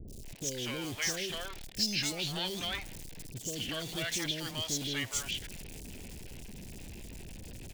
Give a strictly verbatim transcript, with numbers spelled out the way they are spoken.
So, so here to start, Steve Love Night, Start Black History Month, Sabres.